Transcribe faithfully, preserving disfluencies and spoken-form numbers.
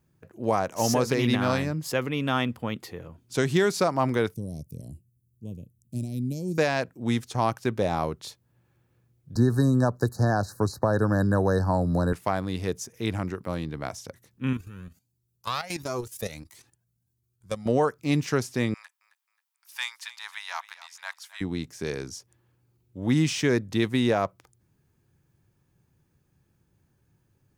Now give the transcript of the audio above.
what, almost eighty million? seventy-nine point two. So here's something I'm going to throw out there. Love it. And I know that we've talked about divvying up the cash for Spider-Man No Way Home when it finally hits eight hundred million domestic. Mm-hmm. I, though, think the more interesting thing to divvy up in these next few weeks is we should divvy up